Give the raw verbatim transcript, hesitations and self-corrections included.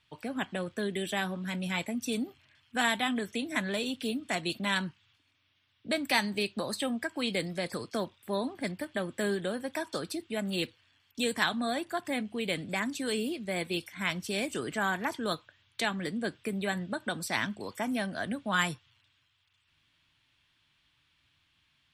Kế hoạch đầu tư đưa ra hôm hai mươi hai tháng chín và đang được tiến hành lấy ý kiến tại Việt Nam. Bên cạnh việc bổ sung các quy định về thủ tục, vốn, hình thức đầu tư đối với các tổ chức doanh nghiệp, dự thảo mới có thêm quy định đáng chú ý về việc hạn chế rủi ro lách luật trong lĩnh vực kinh doanh bất động sản của cá nhân ở nước ngoài.